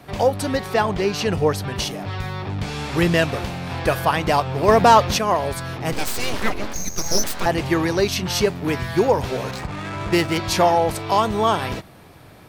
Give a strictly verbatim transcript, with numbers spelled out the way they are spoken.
Ultimate Foundation Horsemanship. Remember, to find out more about Charles and to see how you can get the most out of your relationship with your horse, visit Charles online